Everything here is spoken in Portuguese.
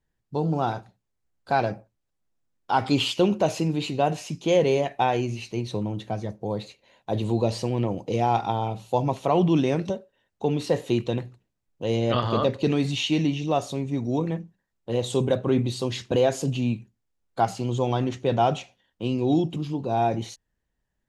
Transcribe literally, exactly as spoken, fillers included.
Vamos lá. Cara, a questão que está sendo investigada sequer é a existência ou não de casa de aposta, a divulgação ou não. É a, a forma fraudulenta como isso é feita, né? É, porque, até Aham. porque não existia legislação em vigor, né? É, sobre a proibição expressa de cassinos online hospedados em outros lugares.